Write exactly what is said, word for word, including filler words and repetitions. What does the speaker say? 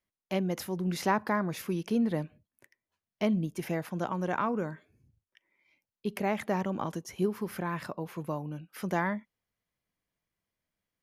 En met voldoende slaapkamers voor je kinderen. En niet te ver van de andere ouder. Ik krijg daarom altijd heel veel vragen over wonen. Vandaar